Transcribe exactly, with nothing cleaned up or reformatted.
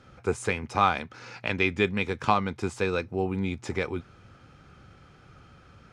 at the same time. And they did make a comment to say, like, well, we need to get with